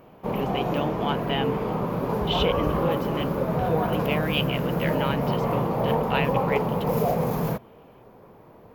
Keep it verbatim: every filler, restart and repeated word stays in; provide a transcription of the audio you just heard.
because they don't want them shitting in the woods and then poorly burying it with their non-biodegradable